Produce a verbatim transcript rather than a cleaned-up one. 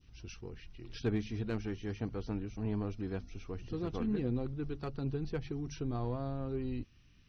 w przyszłości. czterdzieści siedem do sześćdziesięciu ośmiu procent już uniemożliwia w przyszłości. To znaczy nie, no gdyby ta tendencja się utrzymała i